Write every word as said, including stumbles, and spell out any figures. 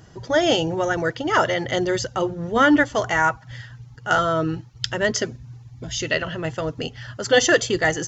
playing while I'm working out. And, and there's a wonderful app. Um, I meant to, oh shoot, I don't have my phone with me. I was going to show it to you guys. It's